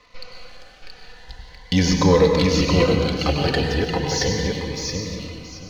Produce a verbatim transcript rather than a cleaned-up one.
Из города, из города, о многодетной семье.